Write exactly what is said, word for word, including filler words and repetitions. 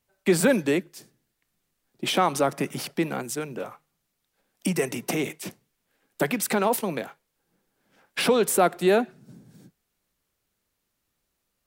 gesündigt. Die Scham sagte, ich bin ein Sünder. Identität. Da gibt es keine Hoffnung mehr. Schuld sagt dir,